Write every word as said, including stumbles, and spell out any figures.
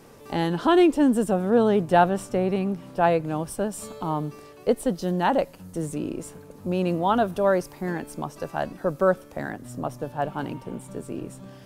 And Huntington's is a really devastating diagnosis. Um, it's a genetic disease, meaning one of Dory's parents must have had, her birth parents must have had Huntington's disease.